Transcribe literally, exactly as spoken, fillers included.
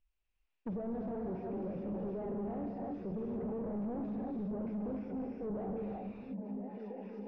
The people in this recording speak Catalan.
Zones arbustoses obertes, sovint riurenyes i boscos oberts.